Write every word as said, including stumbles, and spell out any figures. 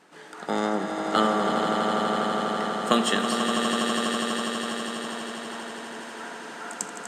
Um, um, functions.